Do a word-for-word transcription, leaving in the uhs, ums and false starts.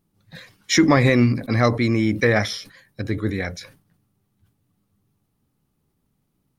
Sut mae hyn yn helpu ni deall y digwyddiad?